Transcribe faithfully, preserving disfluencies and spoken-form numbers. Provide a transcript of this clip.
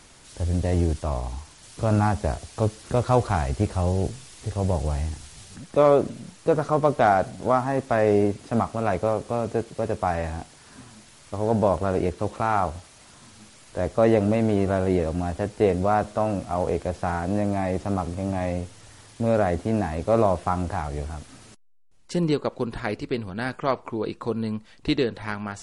ตัดสินใจอยู่ต่อก็น่าจะก็ก็เข้าข่ายที่เขาที่เขาบอกไว้ก็ก็ถ้าเขาประกาศว่าให้ไปสมัครเมื่อไหร่ก็ก็จะก็จะไปฮะเขาก็บอกรายละเอียดคร่าวๆแต่ก็ยังไม่มีรายละเอียดออกมาชัดเจนว่าต้องเอาเอกสารยังไงสมัครยังไงเมื่อไหร่ที่ไหนก็รอฟังข่าวอยู่ครับเช่นเดียวกับคนไทยที่เป็นหัวหน้าครอบครัวอีกคนหนึ่งที่เดินทางมา